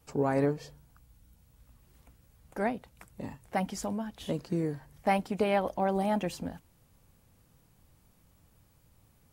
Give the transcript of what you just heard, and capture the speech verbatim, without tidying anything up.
for writers. Great. Yeah. Thank you so much. Thank you. Thank you, Dale Orlandersmith.